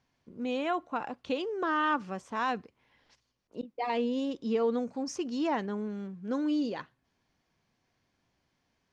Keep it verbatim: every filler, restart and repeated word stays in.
Meu, qua- queimava, sabe? E daí, e eu não conseguia, não, não ia.